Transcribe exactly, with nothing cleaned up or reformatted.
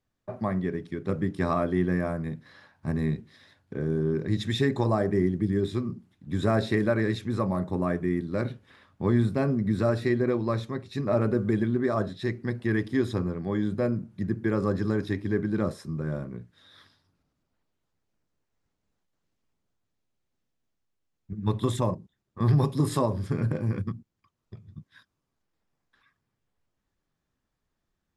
yapman gerekiyor tabii ki haliyle yani. Hani e, hiçbir şey kolay değil biliyorsun. Güzel şeyler ya hiçbir zaman kolay değiller. O yüzden güzel şeylere ulaşmak için arada belirli bir acı çekmek gerekiyor sanırım. O yüzden gidip biraz acıları çekilebilir aslında yani. Mutlu son. Mutlu son.